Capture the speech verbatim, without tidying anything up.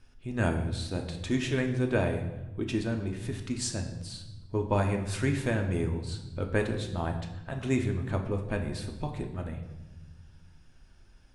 He knows that two shillings a day, which is only fifty cents, will buy him three fair meals, a bed at night, and leave him a couple of pennies for pocket money.